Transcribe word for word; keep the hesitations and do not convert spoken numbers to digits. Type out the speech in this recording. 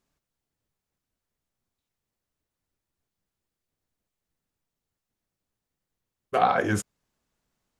Ay, es